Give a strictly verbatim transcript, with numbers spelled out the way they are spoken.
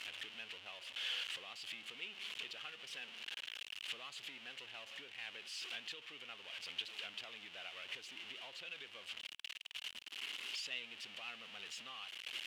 have good mental health philosophy. For me, it's one hundred percent philosophy, mental health, good habits, until proven otherwise. I'm just, I'm telling you that outright, because the, the alternative of saying it's environment when it's not